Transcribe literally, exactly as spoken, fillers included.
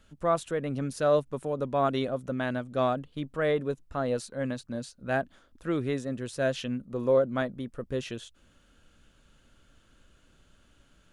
Prostrating himself before the body of the man of God, he prayed with pious earnestness that, through his intercession, the Lord might be propitious